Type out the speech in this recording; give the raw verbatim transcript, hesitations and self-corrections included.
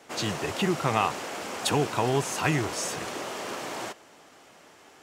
できるかが釣果を左右する。